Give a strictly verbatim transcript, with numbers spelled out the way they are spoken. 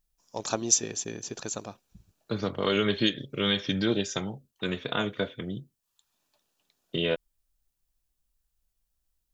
Entre amis, c'est c'est- c'est très sympa. Ah, sympa. Ouais, j'en ai fait, j'en ai fait deux récemment. J'en ai fait un avec la famille et